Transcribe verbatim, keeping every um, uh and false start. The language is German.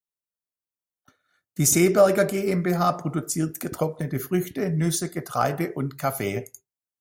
Die Seeberger GmbH produziert getrocknete Früchte, Nüsse, Getreide und Kaffee.